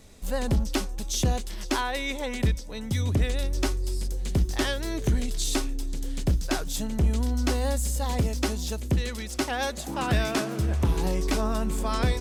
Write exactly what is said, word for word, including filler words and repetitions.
Then keep it shut. I hate it when you hiss and preach about your new messiah, 'cause your theories catch fire. I can't find